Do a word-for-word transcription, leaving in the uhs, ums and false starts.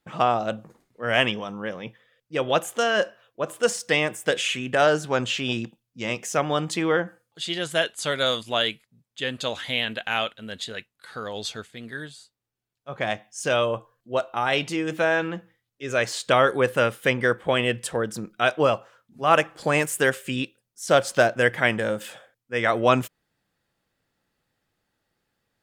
Hod, or anyone really. Yeah, what's the what's the stance that she does when she yanks someone to her? She does that sort of like gentle hand out, and then she like curls her fingers. Okay, so what I do then is I start with a finger pointed towards, uh, well, Lodic plants their feet such that they're kind of, they got one